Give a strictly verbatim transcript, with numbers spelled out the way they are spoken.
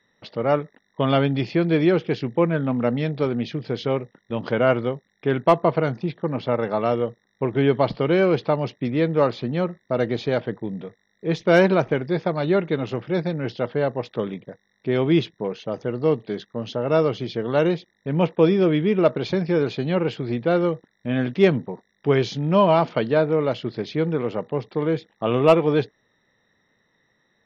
pastoral, con la bendición de Dios que supone el nombramiento de mi sucesor, don Gerardo, que el Papa Francisco nos ha regalado, por cuyo pastoreo estamos pidiendo al Señor para que sea fecundo. Esta es la certeza mayor que nos ofrece nuestra fe apostólica, que obispos, sacerdotes, consagrados y seglares hemos podido vivir la presencia del Señor resucitado en el tiempo, pues no ha fallado la sucesión de los apóstoles a lo largo de este